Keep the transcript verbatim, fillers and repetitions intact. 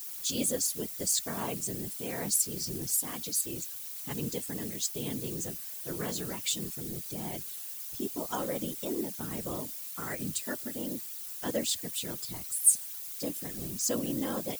Jesus with the scribes and the Pharisees and the Sadducees having different understandings of the resurrection from the dead. People already in the Bible are interpreting other scriptural texts differently. So we know that